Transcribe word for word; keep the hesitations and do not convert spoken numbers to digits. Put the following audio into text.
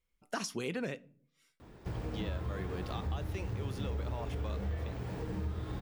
That's weird, isn't it? Yeah, very weird. I, I think it was a little bit harsh, but I think